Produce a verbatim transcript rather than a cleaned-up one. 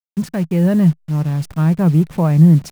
Mennesker i gaderne, når der er strejker, og vi ikke får andet end